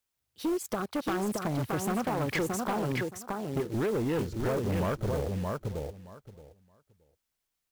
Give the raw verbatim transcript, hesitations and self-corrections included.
Here's Doctor Brian's plan for Cerebello to explain. It really is quite remarkable. remarkable.